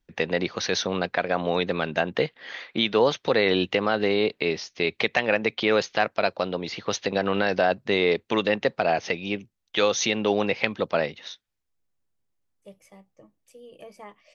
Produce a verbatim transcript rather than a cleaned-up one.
tener hijos es una carga muy demandante. Y dos, por el tema de este, qué tan grande quiero estar para cuando mis hijos tengan una edad de prudente para seguir yo siendo un ejemplo para ellos. Exacto, sí, o sea,